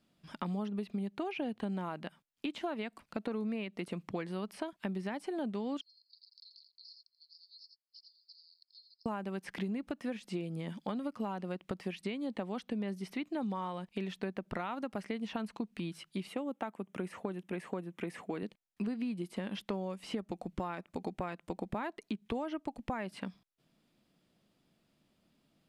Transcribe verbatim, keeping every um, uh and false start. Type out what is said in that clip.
а может быть, мне тоже это надо? И человек, который умеет этим пользоваться, обязательно должен выкладывать скрины подтверждения. Он выкладывает подтверждение того, что мест действительно мало, или что это правда последний шанс купить. И все вот так вот происходит, происходит, происходит. Вы видите, что все покупают, покупают, покупают, и тоже покупаете.